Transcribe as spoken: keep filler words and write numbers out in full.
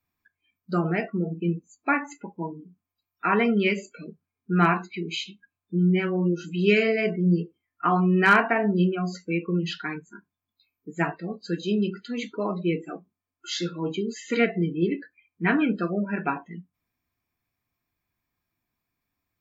Domek mógł więc spać spokojnie, ale nie spał, martwił się. Minęło już wiele dni, a on nadal nie miał swojego mieszkańca. Za to codziennie ktoś go odwiedzał. Przychodził srebrny wilk na miętową herbatę.